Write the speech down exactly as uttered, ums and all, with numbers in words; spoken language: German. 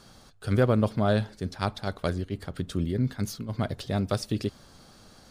Können wir aber nochmal den Tattag quasi rekapitulieren? Kannst du nochmal erklären, was wirklich